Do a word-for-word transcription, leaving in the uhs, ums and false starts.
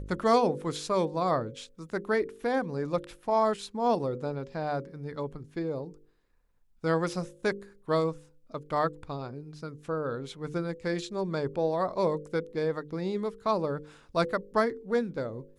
The grove was so large that the great family looked far smaller than it had in the open field. There was a thick growth of dark pines and firs, with an occasional maple or oak that gave a gleam of color like a bright window